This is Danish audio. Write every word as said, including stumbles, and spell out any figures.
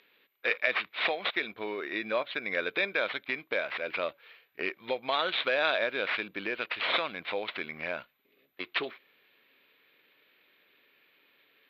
Altså forskellen på en opsætning, eller den der så Gintbergs, altså øh, hvor meget sværere er det at sælge billetter til sådan en forestilling her? Det er to